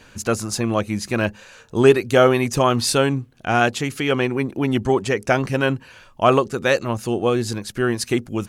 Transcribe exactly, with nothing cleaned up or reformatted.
It doesn't seem like he's going to let it go anytime soon, uh, Chiefy. I mean, when when you brought Jack Duncan in, I looked at that and I thought, well, he's an experienced keeper with